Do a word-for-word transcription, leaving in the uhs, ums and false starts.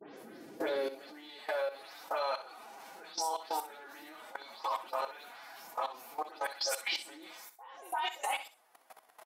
and we had uh, a small film interview and talked about it. Um, what the next step should be.